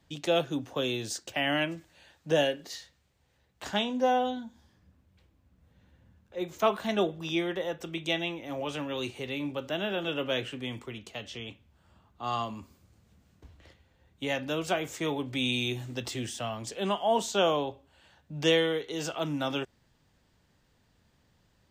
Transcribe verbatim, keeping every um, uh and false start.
Ika, who plays Karen, that kinda... It felt kind of weird at the beginning and wasn't really hitting, but then it ended up actually being pretty catchy. Um, yeah, those I feel would be the two songs. And also, there is another